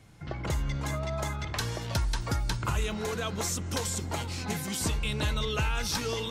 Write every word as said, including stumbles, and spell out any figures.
I am what I was supposed to be. If you sit and analyze, you'll